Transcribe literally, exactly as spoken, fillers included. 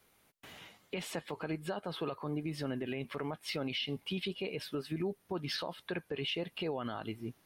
Essa è focalizzata sulla condivisione delle informazioni scientifiche e sullo sviluppo di software per ricerche o analisi.